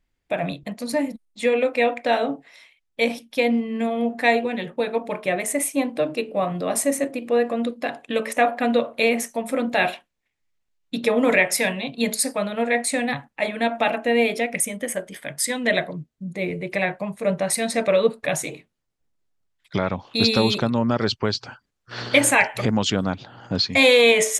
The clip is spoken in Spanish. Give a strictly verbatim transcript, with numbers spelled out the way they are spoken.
para mí. Entonces, yo lo que he optado es que no caigo en el juego porque a veces siento que cuando hace ese tipo de conducta, lo que está buscando es confrontar y que uno reaccione. Y entonces cuando uno reacciona, hay una parte de ella que siente satisfacción de, la, con- de, de que la confrontación se produzca así. Claro, está Y buscando una respuesta exacto. emocional, así.